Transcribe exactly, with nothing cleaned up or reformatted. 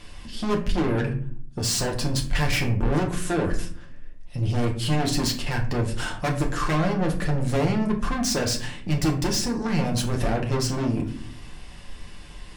he appeared, the Sultan's passion broke forth, and he accused his captive of the crime of conveying the princess into distant lands without his leave.